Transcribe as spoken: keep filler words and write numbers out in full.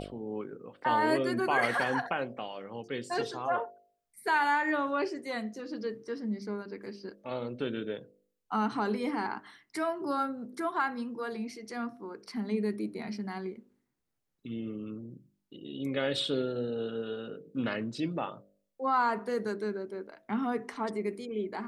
处访问巴尔干半岛，然后被刺杀了。萨拉热窝事件就是这就是你说的这个事。嗯，对对对。啊，好厉害啊！中国中华民国临时政府成立的地点是哪里？嗯，应该是南京吧？哇，对的对的对的。然后考几个地理的哈。